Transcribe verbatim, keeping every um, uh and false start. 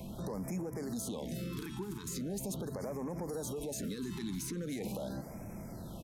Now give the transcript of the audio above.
Tu antigua televisión. Recuerda, si no estás preparado no podrás ver la señal de televisión abierta.